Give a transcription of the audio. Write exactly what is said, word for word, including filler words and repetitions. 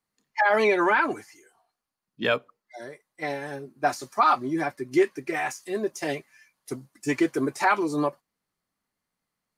carrying it around with you. Yep. Okay? And that's the problem. You have to get the gas in the tank to, to get the metabolism up